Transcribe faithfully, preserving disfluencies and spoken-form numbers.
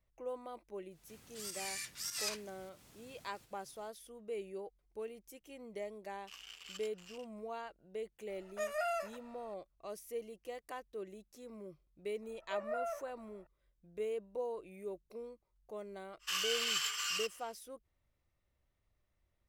Kloma politiki nga kona i akpaso asu beyo. Politiki ndenga bedumwa bekleli yimo oselike katoliki mu beni amuefue bebo yokun kona befasu